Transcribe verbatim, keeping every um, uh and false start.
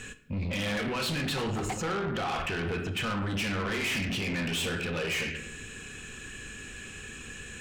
Mm-hmm. And it wasn't until the third doctor that the term regeneration came into circulation.